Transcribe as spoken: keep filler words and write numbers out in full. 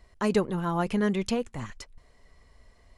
I don't know how I can undertake that.